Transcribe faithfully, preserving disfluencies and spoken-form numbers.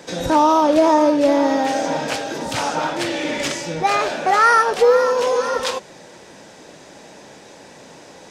서예예 내 라브